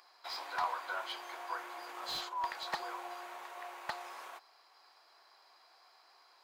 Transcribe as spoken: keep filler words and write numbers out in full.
Some downward dashing can break even the strongest will.